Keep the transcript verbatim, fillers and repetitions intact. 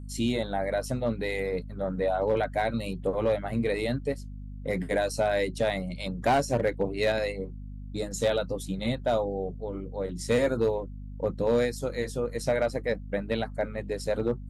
sí, en la grasa en donde, en donde hago la carne y todos los demás ingredientes, es grasa hecha en, en casa, recogida de bien sea la tocineta o, o, o el cerdo, o todo eso, eso, esa grasa que desprenden las carnes de cerdo,